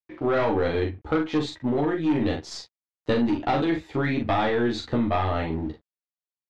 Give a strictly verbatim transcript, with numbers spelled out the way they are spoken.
Railroad purchased more units than the other three buyers combined.